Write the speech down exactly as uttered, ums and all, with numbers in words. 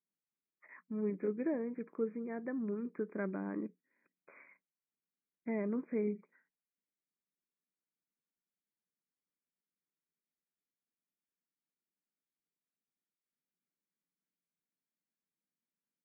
Muito grande, cozinhar dá muito trabalho. É, não sei.